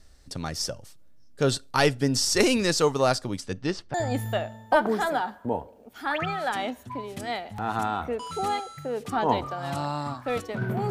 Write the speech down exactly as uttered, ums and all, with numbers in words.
to myself. Because I've been saying this over the last couple weeks that this 있어요. 딱 하나. 뭐? 바닐라 아이스크림에 아하. 그 쿠앤크 과자 있잖아요. 아. 그걸 이제 뿜